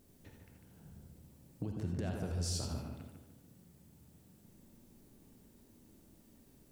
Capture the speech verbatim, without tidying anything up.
with the death of his son.